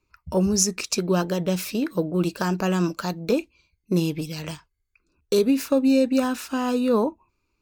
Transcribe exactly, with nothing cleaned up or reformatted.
omuzikiti gwa Gaddafi oguli Kampala mukadde n'ebirala. Ebifo by'ebyafaayo